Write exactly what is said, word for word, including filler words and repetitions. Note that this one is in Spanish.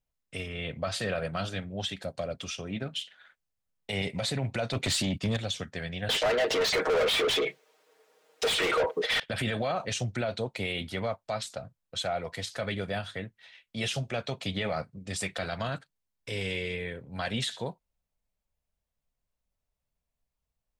Eh, va a ser, además de música para tus oídos, eh, va a ser un plato que si tienes la suerte de venir a España tienes que probar sí o sí. Te explico. La fideuá es un plato que lleva pasta, o sea, lo que es cabello de ángel, y es un plato que lleva desde calamar, eh, marisco,